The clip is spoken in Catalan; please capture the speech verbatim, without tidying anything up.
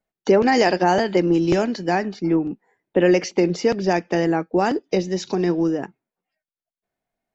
Té una llargada de milions d'anys llum, però l'extensió exacta de la qual és desconeguda.